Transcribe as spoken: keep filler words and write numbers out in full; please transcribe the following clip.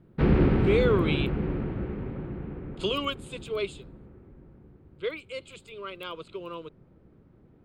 very fluid situation. Very interesting right now what's going on with